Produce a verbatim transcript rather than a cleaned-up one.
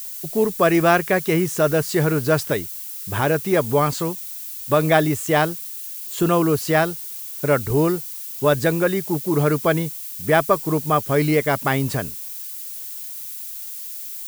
कुकुर परिवारका केही सदस्यहरू जस्तै भारतीय ब्वाँसो, बङ्गाली स्याल, सुनौलो स्याल र ढोल वा जङ्गली कुकुरहरू पनि व्यापक रूपमा फैलिएका पाइन्छन्।